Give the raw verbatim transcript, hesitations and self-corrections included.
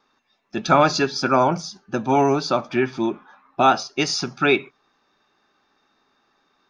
The township surrounds the boroughs of Deerfoot, but is separate.